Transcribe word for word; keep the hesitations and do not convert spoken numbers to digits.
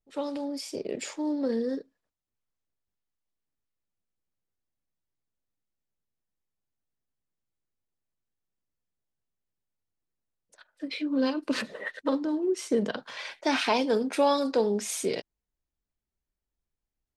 装东西出门。这是用来不是装东西的，但还能装东西。